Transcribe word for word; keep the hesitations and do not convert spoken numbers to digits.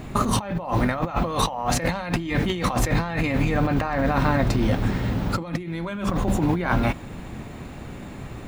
ก็คอยบอกนะว่าแบบเออขอเซตห้านาทีอะพี่ขอเซตห้านาทีพี่แล้วมันได้เวลาห้านาทีอะคือบางทีนี้เว้ยเป็นคนควบคุมทุกอย่างไง